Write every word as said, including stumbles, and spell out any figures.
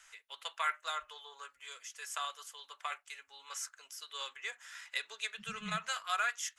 E, otoparklar dolu olabiliyor. İşte sağda solda park yeri bulma sıkıntısı doğabiliyor. E, bu gibi durumlarda araç